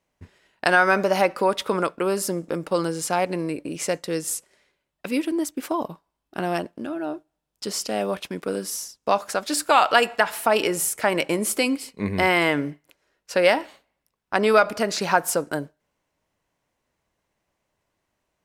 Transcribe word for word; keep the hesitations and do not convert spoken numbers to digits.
And I remember the head coach coming up to us and, and pulling us aside, and he, he said to us, have you done this before? And I went, no, no, just uh, watch my brother's box. I've just got like that fighter's kind of instinct. Mm-hmm. Um, so yeah, I knew I potentially had something.